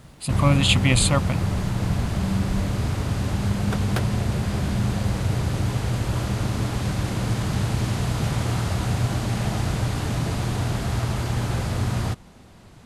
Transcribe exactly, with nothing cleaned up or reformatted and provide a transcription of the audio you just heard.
Suppose it should be a serpent.